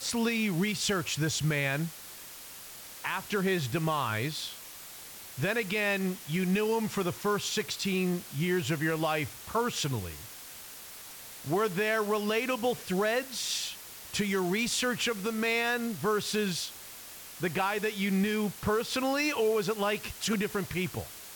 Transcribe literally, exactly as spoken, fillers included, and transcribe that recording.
Lee researched this man after his demise. Then again, you knew him for the first sixteen years of your life personally. Were there relatable threads to your research of the man versus the guy that you knew personally, or was it like two different people?